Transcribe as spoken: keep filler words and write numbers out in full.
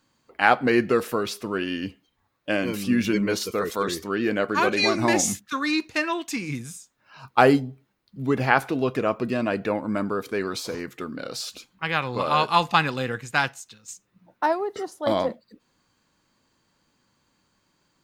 App made their first three, and, and Fusion missed, missed their first, first three. three, and everybody How do you went miss home. Three penalties. I would have to look it up again. I don't remember if they were saved or missed. I gotta look. I'll, I'll find it later because that's just. I would just like um, to.